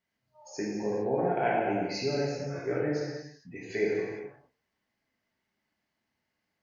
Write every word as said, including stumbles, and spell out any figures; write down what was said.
Se incorpora a las divisiones inferiores de Ferro.